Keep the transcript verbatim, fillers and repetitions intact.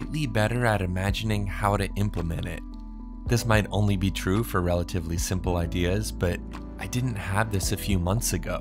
slightly better at imagining how to implement it. This might only be true for relatively simple ideas, but I didn't have this a few months ago.